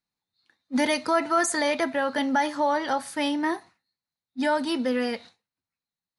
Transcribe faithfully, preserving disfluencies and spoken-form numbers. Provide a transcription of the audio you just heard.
The record was later broken by Hall of Famer Yogi Berra.